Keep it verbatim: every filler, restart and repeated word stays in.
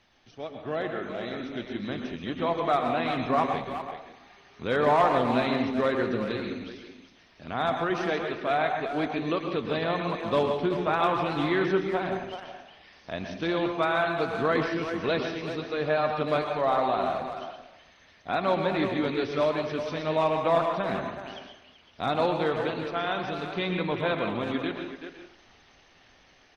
Just what greater names could you mention? You talk about name dropping. There are no names greater than these. And I appreciate the fact that we can look to them, though two thousand years have passed, and still find the gracious blessings that they have to make for our lives. I know many of you in this audience have seen a lot of dark times. I know there have been times in the kingdom of heaven when you didn't